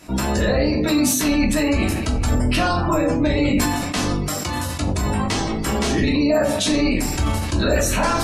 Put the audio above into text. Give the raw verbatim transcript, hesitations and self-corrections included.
A, B, C, D, come with me. E, F, G, let's have